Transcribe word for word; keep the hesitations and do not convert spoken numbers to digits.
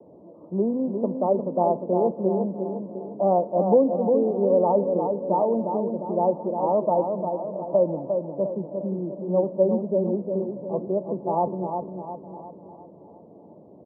Fliehen zum Teil da sehr fliehen, er muss ihre Leute schauen, dass die Leute arbeiten können, dass sie die notwendigen Mittel auch wirklich haben.